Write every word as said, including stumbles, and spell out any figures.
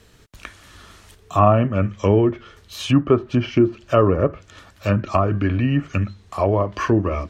I'm an old superstitious Arab, and I believe in our proverb.